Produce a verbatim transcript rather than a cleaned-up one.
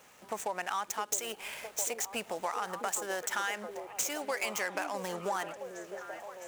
perform an autopsy. Six people were on the bus at the time. Two were injured, but only one